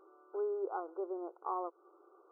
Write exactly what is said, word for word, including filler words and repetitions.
We are giving it all of